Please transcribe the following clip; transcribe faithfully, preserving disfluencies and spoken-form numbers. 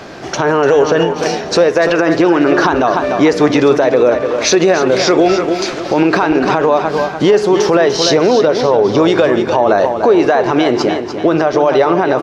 穿上了肉身，所以在这段经文能看到耶稣基督在这个世界上的事工。我们看他说，耶稣出来行路的时候，有一个人跑来跪在他面前，问他说：“良善的